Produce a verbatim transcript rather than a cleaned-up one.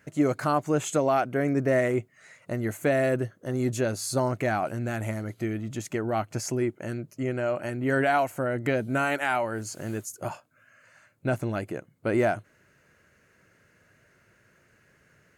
Like you accomplished a lot during the day and you're fed and you just zonk out in that hammock, dude. You just get rocked to sleep and, you know, and you're out for a good nine hours and it's, oh, nothing like it. But yeah.